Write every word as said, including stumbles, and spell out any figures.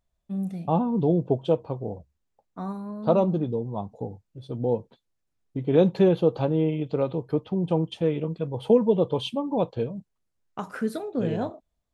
음, 네. 아, 너무 복잡하고 아, 사람들이 너무 많고 그래서 뭐 이렇게 렌트해서 다니더라도 교통 정체 이런 게 뭐 서울보다 더 심한 것 같아요. 아, 그 예. 정도예요?